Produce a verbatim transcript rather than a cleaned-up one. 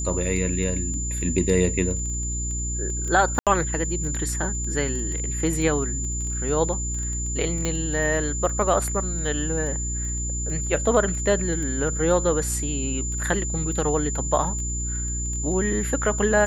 طبيعية اللي هي ال- في البداية كده؟ لا طبعا الحاجات دي بندرسها زي ال- الفيزياء والرياضة، لأن ال- البرمجة أصلا ال- يعتبر امتداد لل- للرياضة، بس بتخلي الكمبيوتر هو اللي يطبقها. والفكرة كلها